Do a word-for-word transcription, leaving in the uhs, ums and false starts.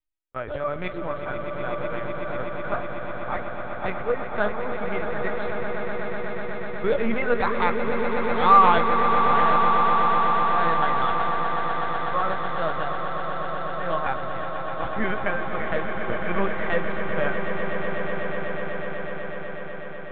Right, no, it makes more sense. I, I played several, he made a prediction. He made like a half. Ah, I just. That might not. Well, this is uh, that. It'll happen. He was kind of the most heavy.